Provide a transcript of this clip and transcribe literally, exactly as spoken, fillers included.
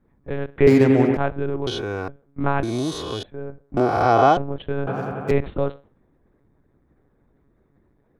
غیر منتظره باشه، ملموس باشه، مفصل باشه، احساس